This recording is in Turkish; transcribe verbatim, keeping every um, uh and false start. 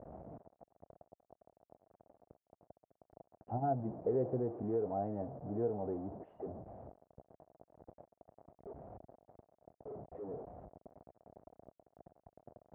Ha, bi- evet evet biliyorum aynen. Biliyorum orayı gitmiştim. Evet.